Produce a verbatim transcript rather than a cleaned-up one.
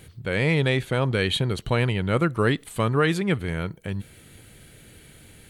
The A and A Foundation is planning another great fundraising event, and